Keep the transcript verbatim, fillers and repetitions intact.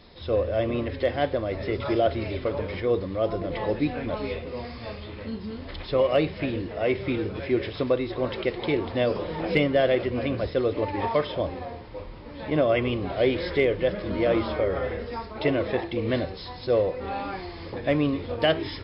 So, I mean, if they had them, I'd say it'd be a lot easier for them to show them rather than to go beating us. Mm-hmm. So I feel, I feel in the future somebody's going to get killed. Now, saying that, I didn't think myself was going to be the first one. You know, I mean, I stare death in the eyes for ten or fifteen minutes. So, I mean, that's